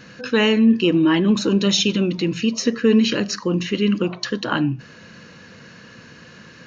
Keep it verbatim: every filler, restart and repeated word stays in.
Quellen geben Meinungsunterschiede mit dem Vizekönig als Grund für den Rücktritt an.